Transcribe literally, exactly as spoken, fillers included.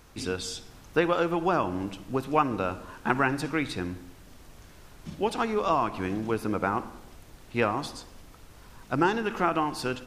Jesus, they were overwhelmed with wonder and ran to greet him. "What are you arguing with them about?" he asked. A man in the crowd answered,